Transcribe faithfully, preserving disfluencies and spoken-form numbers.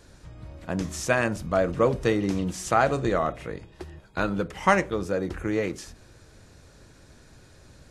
And it sends by rotating inside of the artery, and the particles that it creates